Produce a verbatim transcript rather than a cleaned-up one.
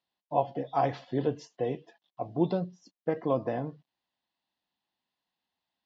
of the I-filled state, abundant speculodem